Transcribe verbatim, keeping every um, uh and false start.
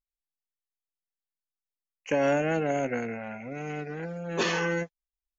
Tchararararara.